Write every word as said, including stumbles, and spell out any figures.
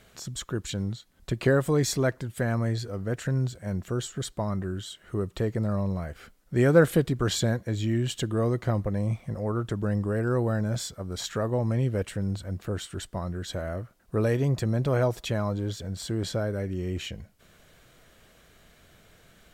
subscriptions to carefully selected families of veterans and first responders who have taken their own life. The other fifty percent is used to grow the company in order to bring greater awareness of the struggle many veterans and first responders have relating to mental health challenges and suicide ideation.